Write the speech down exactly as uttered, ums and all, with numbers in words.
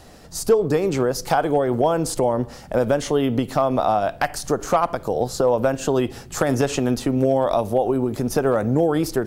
Still dangerous, Category one storm, and eventually become uh, extratropical, so eventually transition into more of what we would consider a nor'easter